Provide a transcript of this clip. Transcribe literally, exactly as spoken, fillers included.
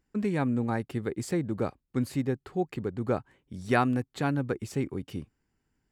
ꯑꯩꯉꯣꯟꯗ ꯌꯥꯝ ꯅꯨꯡꯉꯥꯏꯈꯤꯕ ꯏꯁꯩꯗꯨꯒ ꯄꯨꯟꯁꯤꯗ ꯊꯣꯛꯈꯤꯕꯗꯨꯒ ꯌꯥꯝꯅ ꯆꯥꯟꯅꯕ ꯏꯁꯩ ꯑꯣꯏꯈꯤ꯫